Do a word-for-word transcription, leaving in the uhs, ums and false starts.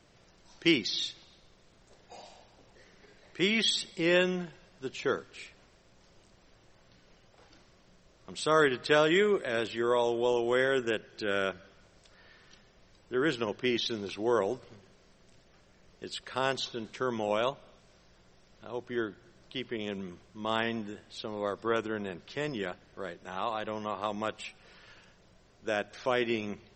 Peace. Peace in the church. I'm sorry to tell you, as you're all well aware, that uh, there is no peace in this world. It's constant turmoil. I hope you're keeping in mind some of our brethren in Kenya right now. I don't know how much that fighting